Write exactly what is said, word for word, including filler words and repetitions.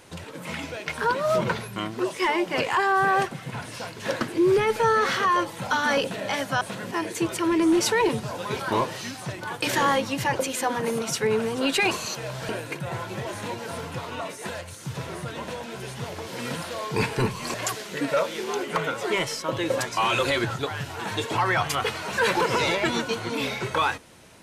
Oh, okay, okay. Uh, never have I ever fancied someone in this room. What? If uh, you fancy someone in this room, then you drink. Yes, I do fancy. Ah, oh, look here, we look. Just hurry up. Right.